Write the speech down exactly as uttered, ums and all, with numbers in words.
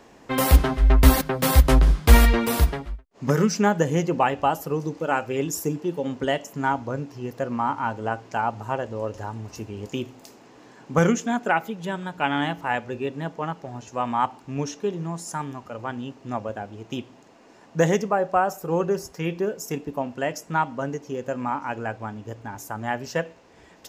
ભરૂચના દહેજ bypass road ઉપર આવેલ શિલ્પી કોમ્પ્લેક્સના બંધ થિયેટરમાં આગ લાગતા ભારે દોડધામ મચી ગઈ હતી। ભરૂચના ટ્રાફિક જામના કારણે ફાયર બ્રિગેડને પણ પહોંચવામાં મુશ્કેલીનો સામનો કરવાની નોબત આવી હતી। દહેજ બાયપાસ રોડ સ્થિત શિલ્પી કોમ્પ્લેક્સના બંધ થિયેટરમાં આગ લાગવાની ઘટના સામે આવી છે।